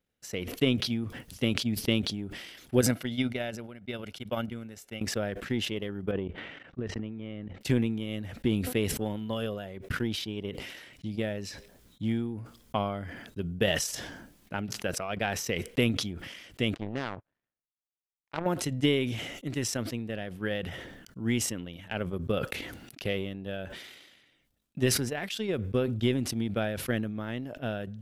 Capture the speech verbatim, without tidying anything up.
say thank you, thank you, thank you. If it wasn't for you guys, I wouldn't be able to keep on doing this thing, so I appreciate everybody listening in, tuning in, being faithful and loyal. I appreciate it. You guys, you are the best. I'm, that's all I gotta say. Thank you. Thank you. Now, I want to dig into something that I've read recently out of a book, okay? And uh, this was actually a book given to me by a friend of mine, uh,